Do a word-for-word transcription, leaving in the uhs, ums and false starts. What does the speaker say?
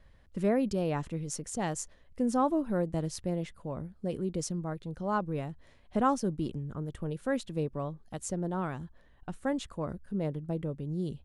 The very day after his success, Gonzalvo heard that a Spanish corps, lately disembarked in Calabria, had also beaten, on the twenty-first of April, at Seminara, a French corps commanded by d'Aubigny.